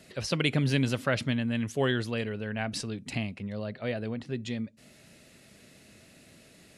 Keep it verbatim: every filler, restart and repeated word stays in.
If somebody comes in as a freshman and then four years later they're an absolute tank, and you're like, oh yeah, they went to the gym